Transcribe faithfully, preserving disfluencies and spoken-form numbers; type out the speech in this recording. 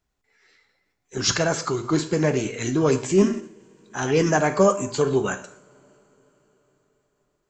Euskarazko ekoizpenari heldu aitzin, agendarako hitzordu bat.